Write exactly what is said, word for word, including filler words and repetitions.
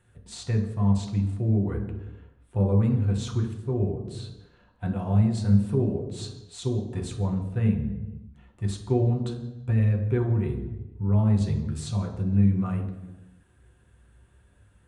steadfastly forward, following her swift thoughts, and eyes and thoughts sought this one thing, this gaunt, bare building rising beside the new made